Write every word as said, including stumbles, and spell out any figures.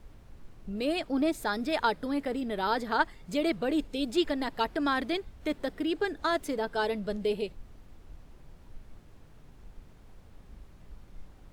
में उ'नें सांझे आटोएं करी नराज हा जेह्ड़े बड़ी तेजी कन्नै कट्ट मारदे न ते तकरीबन हादसे दा कारण बनदे हे।